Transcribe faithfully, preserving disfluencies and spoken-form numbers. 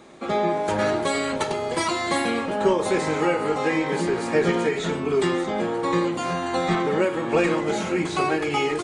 Of course, this is Reverend Davis's Hesitation Blues. The Reverend played on the streets for many years.